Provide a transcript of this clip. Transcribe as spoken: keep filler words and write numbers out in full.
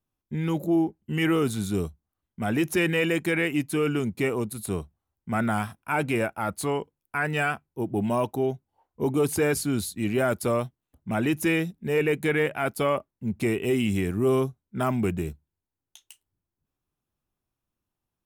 nnukwu mmiri ozuzo malite n'elekere itoolu nke ụtụtụ, mana a ga-atụ anya okpomọkụ ogo Celsius iri atọ malite n'elekere atọ nke ehihie ruo na mgbede.